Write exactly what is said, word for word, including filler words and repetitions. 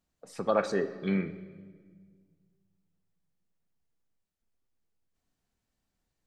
素晴らしい。うん。